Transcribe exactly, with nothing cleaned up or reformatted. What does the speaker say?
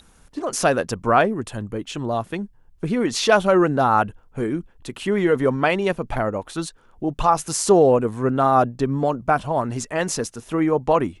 "Do not say that, Debray," returned Beauchamp, laughing, "for here is Chateau Renard, who, to cure you of your mania for paradoxes, will pass the sword of Renard de Montbaton, his ancestor, through your body."